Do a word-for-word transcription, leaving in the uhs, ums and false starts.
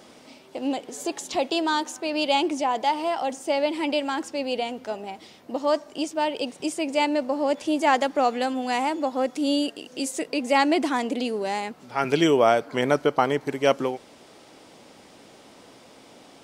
Six thirty marks पे भी rank ज़्यादा है और सेवन हंड्रेड मार्क्स पे भी रैंक कम है। बहुत इस बार इस एग्ज़ाम में बहुत ही ज़्यादा प्रॉब्लम हुआ है, बहुत ही इस एग्ज़ाम में धांधली हुआ है धांधली हुआ है मेहनत पे पानी फिर गया आप लोग।